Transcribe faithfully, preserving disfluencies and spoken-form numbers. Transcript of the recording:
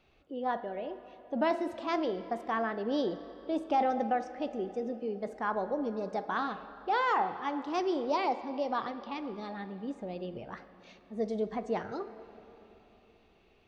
He got your The bus is coming, Pascala Nibi. Please get on the bus quickly. Jesupi Pascabo, Mimia Japa. Yeah, I'm coming. Yes, okay, but I'm coming. Alani Vis already, Beba. As a to do Patiano.